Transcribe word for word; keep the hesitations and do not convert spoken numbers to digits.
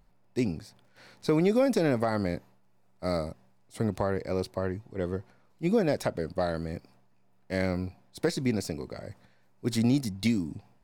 things. So when you go into an environment, uh, swinger party, L S party, whatever, you go in that type of environment, and especially being a single guy, what you need to do